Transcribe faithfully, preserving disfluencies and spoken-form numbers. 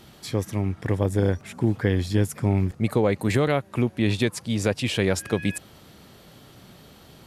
Z siostrą prowadzę szkółkę jeździecką. Mikołaj Kuziora, klub jeździecki Zacisze Jastkowice.